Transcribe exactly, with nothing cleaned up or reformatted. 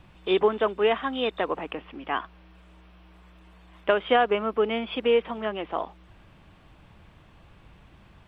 일본 정부에 항의했다고 밝혔습니다. 러시아 외무부는 십일 성명에서